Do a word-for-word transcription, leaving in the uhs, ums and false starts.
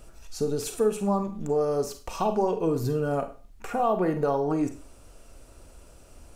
So this first one was Pablo Ozuna, probably the least